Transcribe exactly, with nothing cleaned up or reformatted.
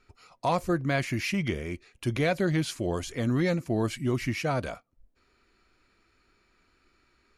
offered Masashige to gather his force and reinforce Yoshitsada.